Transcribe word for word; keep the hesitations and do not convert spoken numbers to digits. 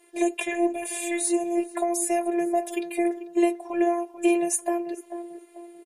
Les cubes fusionnés conservent le matricule, les couleurs et le stade.